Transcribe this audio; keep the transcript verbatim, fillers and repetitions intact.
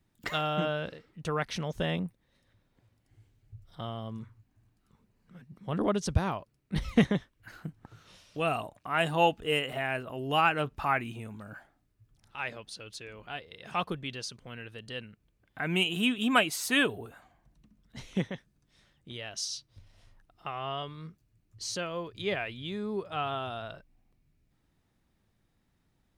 uh, directional thing. Um, I wonder what it's about. Well, I hope it has a lot of potty humor. I hope so too. I, Huck would be disappointed if it didn't. I mean, he he might sue. Yes. Um. So yeah, you uh.